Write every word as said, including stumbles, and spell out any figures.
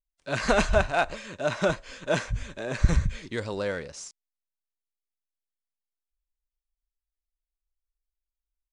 You're hilarious.